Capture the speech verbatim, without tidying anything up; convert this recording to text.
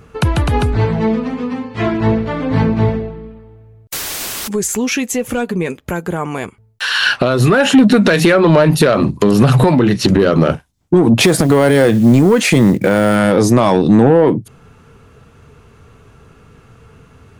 Вы слушаете фрагмент программы. А знаешь ли ты Татьяну Монтян? Знакома ли тебе она? Ну, честно говоря, не очень э, знал, но...